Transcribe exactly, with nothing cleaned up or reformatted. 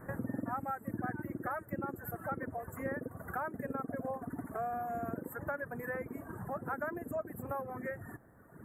आम आदमी पार्टी काम के नाम से सत्ता में पहुंची है, काम के नाम पे वो आ, सत्ता में बनी रहेगी और आगामी जो भी चुनाव होंगे